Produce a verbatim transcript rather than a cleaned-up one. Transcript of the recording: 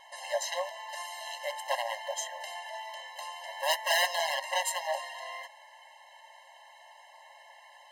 investigación y experimentación. Se trata en el próximo